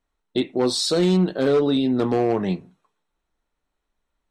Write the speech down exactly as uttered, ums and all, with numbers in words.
It was seen early in the morning.